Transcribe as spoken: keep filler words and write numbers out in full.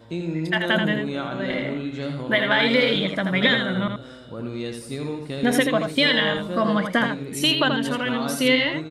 Tratan de, de- del baile y están bailando, ¿no? No se cuestiona cómo está. Sí, cuando yo renuncié.